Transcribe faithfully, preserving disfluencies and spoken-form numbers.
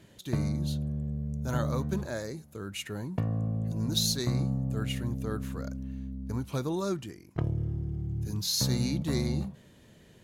D's, then our open A, third string, and then the C, third string, third fret. Then we play the low D, then C, D,